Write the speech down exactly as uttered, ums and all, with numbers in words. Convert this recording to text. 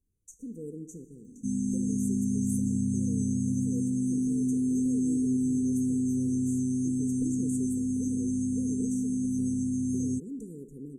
Converting to thirty-six percent better on average compared to other leading e-commerce platforms because businesses are really pretty efficient with their one dollar per month